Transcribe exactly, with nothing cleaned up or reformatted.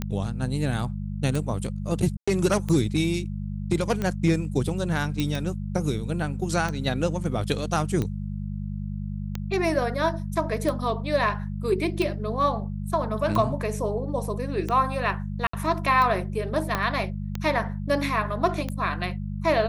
Ủa là như thế nào? Nhà nước bảo cho ờ, thế tiền người ta gửi thì thì nó vẫn là tiền của trong ngân hàng, thì nhà nước ta gửi vào ngân hàng quốc gia thì nhà nước vẫn phải bảo trợ cho tao chứ. Thế bây giờ nhá, trong cái trường hợp như là gửi tiết kiệm đúng không? Xong rồi nó vẫn ừ. có một cái số một số cái rủi ro như là lạm phát cao này, tiền mất giá này, hay là ngân hàng nó mất thanh khoản này, hay là